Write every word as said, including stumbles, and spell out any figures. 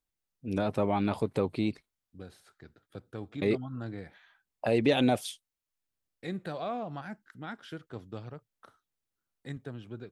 لا طبعا ناخد توكيل. بس كده، فالتوكيل هي... ضمان نجاح. هيبيع نفسه. انت اه معاك معاك شركة في ظهرك. انت مش بدأ